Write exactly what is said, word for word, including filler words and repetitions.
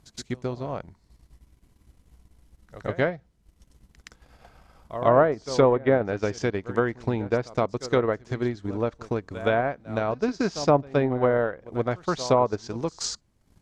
Just keep those on. Okay. okay. All right. All right. So, so again, as I said, a very clean desktop. Let's go to activities. We left click that. Now this is something where when I first saw this, it looks